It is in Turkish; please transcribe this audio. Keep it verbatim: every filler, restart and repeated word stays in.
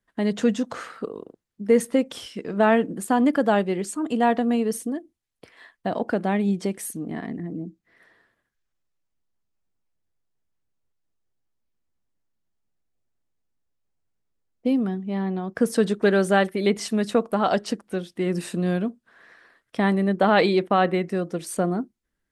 Hani çocuk destek ver, sen ne kadar verirsen ileride meyvesini e, o kadar yiyeceksin yani hani. Değil mi? Yani o kız çocukları özellikle iletişime çok daha açıktır diye düşünüyorum. Kendini daha iyi ifade ediyordur sana.